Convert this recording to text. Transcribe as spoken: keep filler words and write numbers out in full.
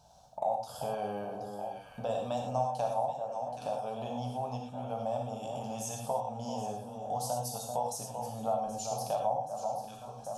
entre euh, ben, maintenant quarante, car le niveau n'est plus le même et, et les efforts mis euh, au sein de ce sport, c'est plus la même chose qu'avant.